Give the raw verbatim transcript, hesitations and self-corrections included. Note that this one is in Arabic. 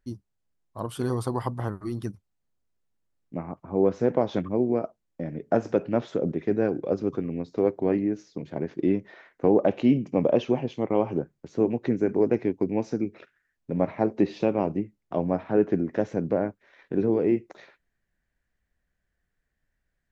معرفش ليه هو سابه حبة حلوين كده. ما هو سابه عشان هو يعني اثبت نفسه قبل كده، واثبت انه مستوى كويس ومش عارف ايه. فهو اكيد ما بقاش وحش مره واحده، بس هو ممكن زي بقول لك يكون واصل لمرحله الشبع دي او مرحله الكسل بقى، اللي هو ايه،